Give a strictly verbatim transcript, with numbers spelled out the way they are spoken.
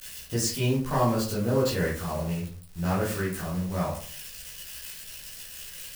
His scheme promised a military colony, not a free commonwealth.